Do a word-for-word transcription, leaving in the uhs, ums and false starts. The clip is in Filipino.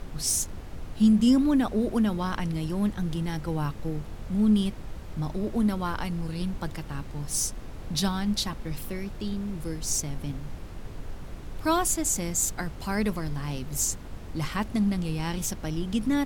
Hindi mo nauunawaan ngayon ang ginagawa ko, ngunit mauunawaan mo rin pagkatapos. John chapter thirteen verse seven. Processes are part of our lives. Lahat ng nangyayari sa paligid natin